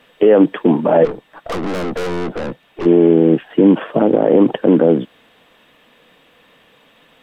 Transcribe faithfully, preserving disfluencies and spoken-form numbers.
eyamthumbayo akunanto simfaka emthandazweni.